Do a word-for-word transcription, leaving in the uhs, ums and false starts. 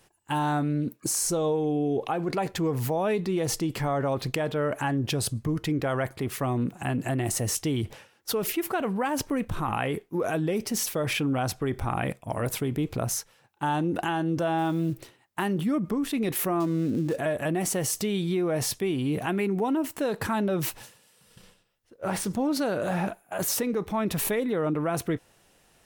Um, so I would like to avoid the S D card altogether and just booting directly from an, an S S D. So if you've got a Raspberry Pi, a latest version Raspberry Pi or a three B plus, and and um, and you're booting it from a, an S S D U S B, I mean, one of the kind of, I suppose, a, a single point of failure on the Raspberry